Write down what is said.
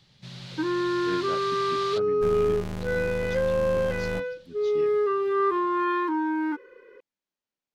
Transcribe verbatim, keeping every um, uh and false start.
Et là, il peut aménager entre l'enceinte de Kiev.